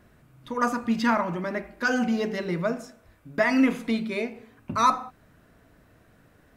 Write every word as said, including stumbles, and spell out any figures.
थोड़ा सा पीछे आ रहा हूं, जो मैंने कल दिए थे लेवल्स बैंक निफ्टी के, आप